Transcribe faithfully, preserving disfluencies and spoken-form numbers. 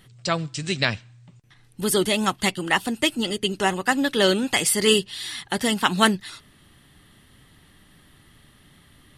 trong chiến dịch này. Vừa rồi thì anh Ngọc Thạch cũng đã phân tích những cái tính toán của các nước lớn tại Syria. À, thưa anh Phạm Huân,